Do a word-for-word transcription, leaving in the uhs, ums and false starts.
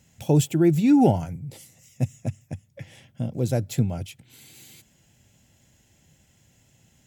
post a review on. Was that too much?